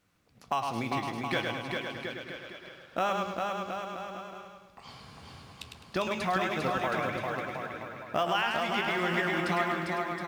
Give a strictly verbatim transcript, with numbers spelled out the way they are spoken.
Awesome, me too. Good, good, good, good, good. Um, um, don't be tardy for the party. Uh, last week, if you were here, we talked.